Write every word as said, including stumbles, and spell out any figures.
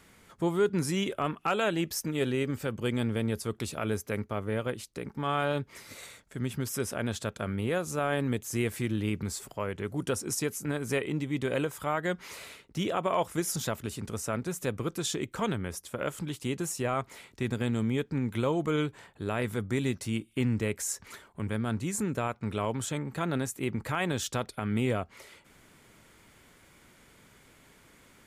Wo würden Sie am allerliebsten Ihr Leben verbringen, wenn jetzt wirklich alles denkbar wäre? Ich denke mal, für mich müsste es eine Stadt am Meer sein mit sehr viel Lebensfreude. Gut, das ist jetzt eine sehr individuelle Frage, die aber auch wissenschaftlich interessant ist. Der britische Economist veröffentlicht jedes Jahr den renommierten Global Livability Index. Und wenn man diesen Daten Glauben schenken kann, dann ist eben keine Stadt am Meer